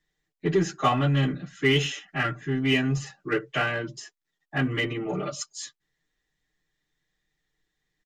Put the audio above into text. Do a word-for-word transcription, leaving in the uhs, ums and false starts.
It is common in fish, amphibians, reptiles, and many mollusks.